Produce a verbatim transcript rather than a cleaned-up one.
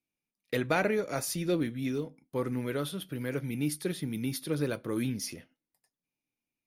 El barrio ha sido vivido por numerosos primeros ministros y ministros de la provincia.